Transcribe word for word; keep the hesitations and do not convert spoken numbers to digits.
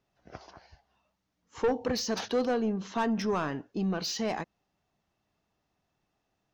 Fou preceptor de l'Infant Joan i mercè a